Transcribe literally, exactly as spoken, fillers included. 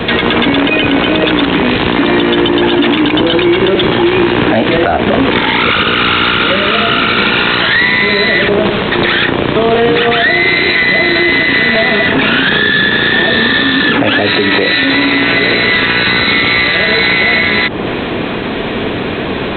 はいスタート。はい帰ってきて。